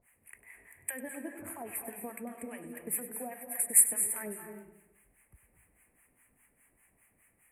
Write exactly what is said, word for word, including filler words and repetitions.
Doedd yna ddim chwaith yn fodlon dweud beth oedd gwerth y system tai.